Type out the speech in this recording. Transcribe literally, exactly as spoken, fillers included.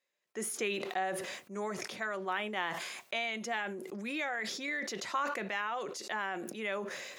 the state of North Carolina. And um, we are here to talk about, um, you know,